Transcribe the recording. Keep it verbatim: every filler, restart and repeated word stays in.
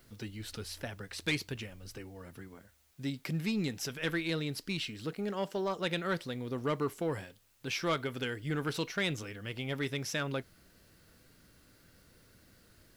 the useless fabric space pajamas they wore everywhere. The convenience of every alien species looking an awful lot like an Earthling with a rubber forehead. The shrug of their universal translator making everything sound like